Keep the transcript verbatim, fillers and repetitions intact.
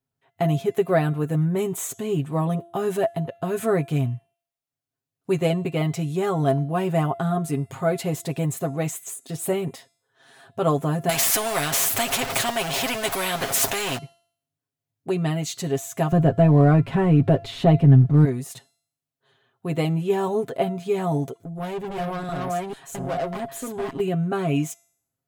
and he hit the ground with immense speed, rolling over and over again. We then began to yell and wave our arms in protest against the rest's descent. But although they saw us, they kept coming, hitting the ground at speed. We managed to discover that they were okay, but shaken and bruised. We then yelled and yelled, waving our arms, and were absolutely amazed